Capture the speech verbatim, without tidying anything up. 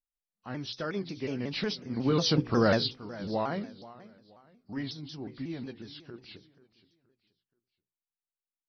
I'm starting to gain interest in Wilson Perez. Why? Reasons will be in the description.